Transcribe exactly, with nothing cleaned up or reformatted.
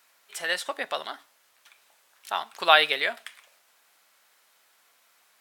Teleskop yapalım ha. Tamam, kulağa geliyor.